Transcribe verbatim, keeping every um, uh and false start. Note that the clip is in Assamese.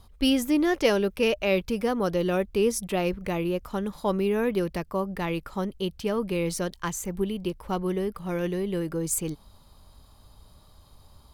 পিছদিনা তেওঁলোকে এৰ্টিগা মডেলৰ টেষ্ট ড্ৰাইভ গাড়ী এখন সমীৰৰ দেউতাকক গাড়ীখন এতিয়াও গেৰেজত আছে বুলি দেখুৱাবলৈ ঘৰলৈ লৈ গৈছিল।